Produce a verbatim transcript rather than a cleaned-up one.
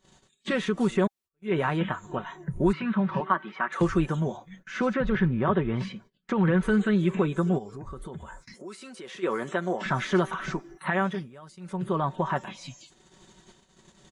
这时顾玄月牙也赶了过来，吴昕从头发底下抽出一个木偶，说这就是女妖的原型。众人纷纷疑惑一个木偶如何作怪。吴昕解释有人在木偶上施了法术，才让这女妖兴风作乱祸害百姓。